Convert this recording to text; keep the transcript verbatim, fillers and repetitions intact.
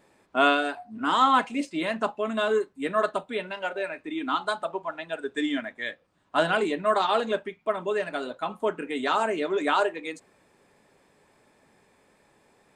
நான் அட்லீஸ்ட் ஏன் தப்புன்னு என்னோட தப்பு என்னங்கிறது எனக்கு தெரியும், நான் தான் தப்பு பண்ணேங்கிறது தெரியும் எனக்கு. அதனால என்னோட ஆளுங்களை பிக் பண்ணும்போது எனக்கு அதுல கம்ஃபர்ட் இருக்கு. யாரை எவ்வளவு யாருக்கு அகேன்ஸ்ட்